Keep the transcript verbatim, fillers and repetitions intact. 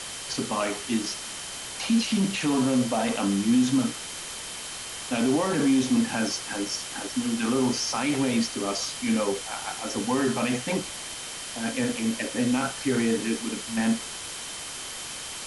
about is teaching children by amusement. Now, the word amusement has, has, has moved a little sideways to us, you know, uh, as a word, but I think uh, in, in, in that period it would have meant